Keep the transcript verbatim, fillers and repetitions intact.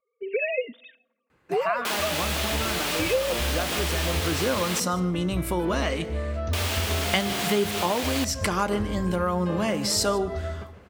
have at one point or another represented Brazil in some meaningful way, and they've always gotten in their own way. So